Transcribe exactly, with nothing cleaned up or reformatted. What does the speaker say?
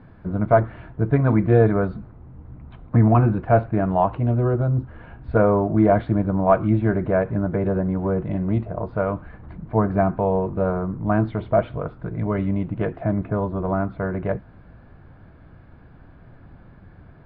And in fact, the thing that we did was we wanted to test the unlocking of the ribbons, so we actually made them a lot easier to get in the beta than you would in retail. So, for example, the Lancer Specialist, where you need to get ten kills with a Lancer to get